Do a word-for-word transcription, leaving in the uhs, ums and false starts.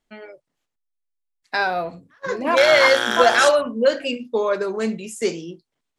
Oh, no. Yes, but I was looking for the Windy City.